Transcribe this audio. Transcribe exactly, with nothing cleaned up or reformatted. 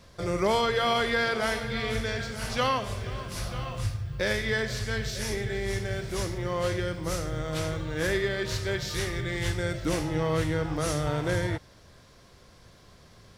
رویای رنگینش جان ای عشق شیرین دنیای من، ای عشق شیرین دنیای من.